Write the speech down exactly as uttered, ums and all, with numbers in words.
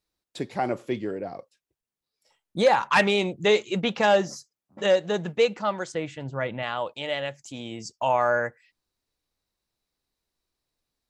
to kind of figure it out. Yeah, I mean, they, because the, the the big conversations right now in N F Ts are